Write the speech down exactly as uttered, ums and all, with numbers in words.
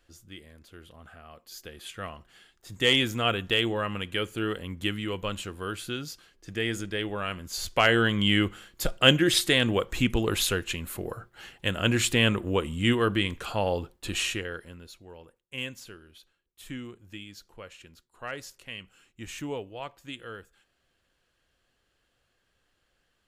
the answers on how to stay strong. Today is not a day where I'm going to go through and give you a bunch of verses. Today is a day where I'm inspiring you to understand what people are searching for and understand what you are being called to share in this world. Answers to these questions. Christ came. Yeshua walked the earth